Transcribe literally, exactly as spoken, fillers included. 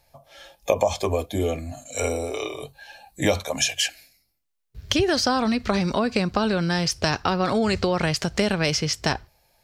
tapahtumatyön ö, jatkamiseksi. Kiitos Aaron Ibrahim oikein paljon näistä aivan uunituoreista terveisistä.